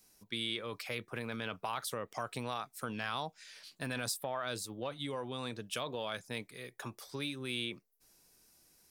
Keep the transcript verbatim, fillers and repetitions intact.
be okay putting them in a box or a parking lot for now. And then as far as what you are willing to juggle, I think it completely